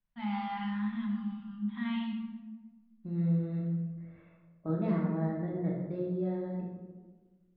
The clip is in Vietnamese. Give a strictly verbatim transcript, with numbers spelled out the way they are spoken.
là hầm hai. Ừm, bữa nào à, lên lịch đi, à, đi